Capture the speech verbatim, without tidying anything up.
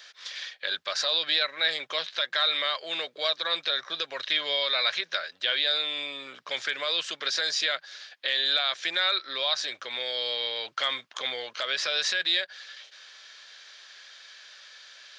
El pasado viernes en Costa Calma uno cuatro ante el Club Deportivo La Lajita. Ya habían confirmado su presencia en la final, lo hacen como, como cabeza de serie.